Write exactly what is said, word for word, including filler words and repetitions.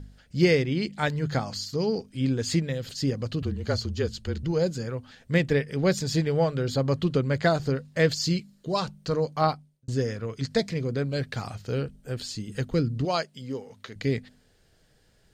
Ieri a Newcastle il Sydney F C ha battuto il Newcastle Jets per due a zero, mentre il Western Sydney Wanderers ha battuto il Macarthur F C quattro a zero. Il tecnico del Macarthur F C è quel Dwight Yorke che